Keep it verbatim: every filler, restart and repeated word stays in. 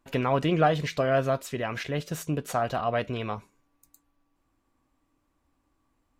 genau den gleichen Steuersatz wie der am schlechtesten bezahlte Arbeitnehmer.